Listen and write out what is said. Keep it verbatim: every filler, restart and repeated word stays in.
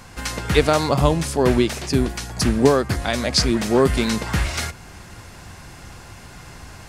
If I'm home for a week to, to work, I'm actually working